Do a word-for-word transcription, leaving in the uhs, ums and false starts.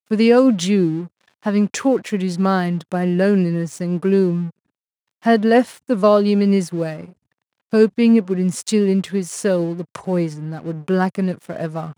For the old Jew, having tortured his mind by loneliness and gloom, had left the volume in his way, hoping it would instill into his soul the poison that would blacken it forever.